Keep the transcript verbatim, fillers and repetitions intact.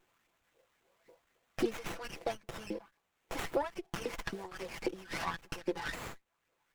Jesus, we thank you just for the gift of life that you have given us.